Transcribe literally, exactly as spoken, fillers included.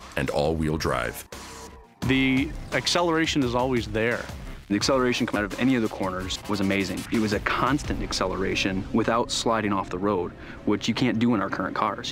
and all-wheel drive. The acceleration is always there. The acceleration coming out of any of the corners was amazing. It was a constant acceleration without sliding off the road, which you can't do in our current cars.